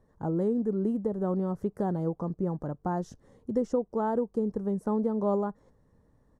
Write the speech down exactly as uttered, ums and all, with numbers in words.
Além de líder da União Africana, é o campeão para a paz e deixou claro que a intervenção de Angola